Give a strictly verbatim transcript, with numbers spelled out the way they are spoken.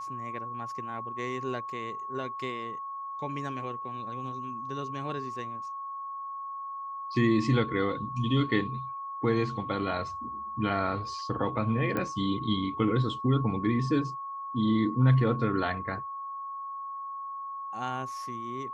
negras más que nada, porque es la que, la que combina mejor con algunos de los mejores diseños. Sí, sí lo creo. Yo digo que puedes comprar las, las ropas negras y, y colores oscuros como grises y una que otra blanca. Ah, sí.